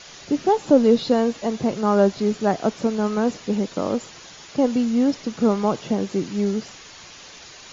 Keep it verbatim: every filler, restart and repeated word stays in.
Because solutions and technologies like autonomous vehicles can be used to promote transit use.